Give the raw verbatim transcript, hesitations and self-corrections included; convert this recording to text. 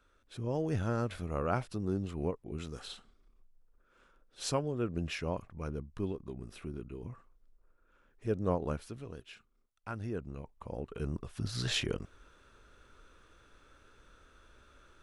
So all we had for our afternoon's work was this. Someone had been shot by the bullet that went through the door. He had not left the village, and he had not called in a physician.